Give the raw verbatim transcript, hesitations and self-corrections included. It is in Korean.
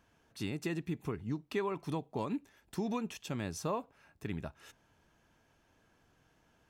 재즈피플 육 개월 구독권 두 분 추첨해서 드립니다.